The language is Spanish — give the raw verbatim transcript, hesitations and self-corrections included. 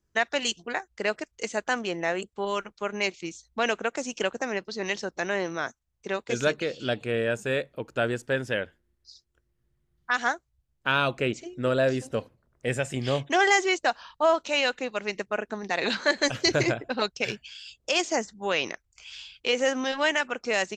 Una película, creo que esa también la vi por, por Netflix. Bueno, creo que sí, creo que también le pusieron El sótano de Matt. Creo que Es la sí. que, la que hace Octavia Spencer. Ajá, Ah, ok, sí, no la he sí. visto. Esa sí no. ¿No la has visto? Ok, ok, por fin te puedo recomendar algo. Ok, esa es buena. Esa es muy buena porque